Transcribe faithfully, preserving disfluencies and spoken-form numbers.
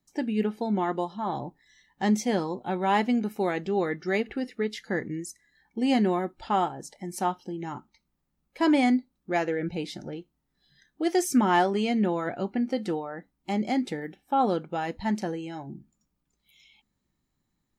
the beautiful marble hall, until, arriving before a door draped with rich curtains, Leonore paused and softly knocked. "Come in," rather impatiently. With a smile Leonore opened the door, and entered, followed by Pantaleone.